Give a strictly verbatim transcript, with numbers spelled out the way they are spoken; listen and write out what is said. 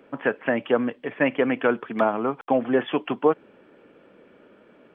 cette cinquième, cinquième école primaire-là. Ce qu'on voulait surtout pas,